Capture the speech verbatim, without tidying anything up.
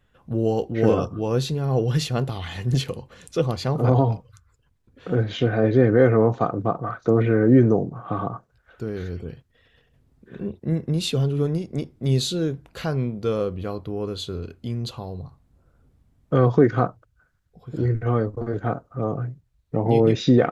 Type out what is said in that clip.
我我是吧？我兴趣爱好，我喜欢打篮球，正好相反。哦，嗯，是，还这也没有什么反不反吧，都是运动嘛，哈哈。对对对，你你你喜欢足球，你你你是看的比较多的是英超吗？嗯，会看，会看。英超也会看啊，然你你后西甲